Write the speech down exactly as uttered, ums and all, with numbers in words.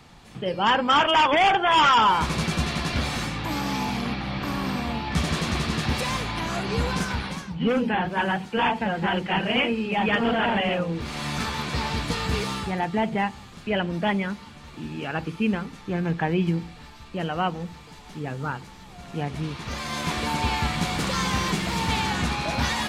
¡Te va a armar la gorda! Juntes a les places, al carrer i a tot arreu. I a la platja, i a la muntanya, i a la piscina, i al mercadillo, i al lavabo, i al bar, i al llit.